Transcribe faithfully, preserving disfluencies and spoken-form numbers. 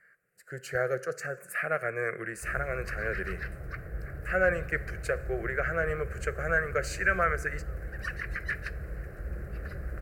그 죄악을 쫓아 살아가는 우리 사랑하는 자녀들이 하나님께 붙잡고, 우리가 하나님을 붙잡고 하나님과 씨름하면서 이